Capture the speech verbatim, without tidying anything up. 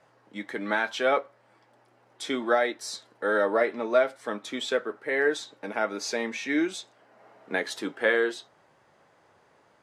you can match up two rights, or a right and a left from two separate pairs and have the same shoes. Next two pairs.